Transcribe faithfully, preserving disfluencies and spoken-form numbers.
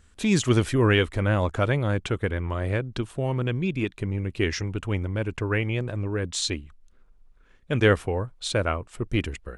Teased with the fury of canal cutting, I took it in my head to form an immediate communication between the Mediterranean and the Red Sea, and therefore set out for Petersburg.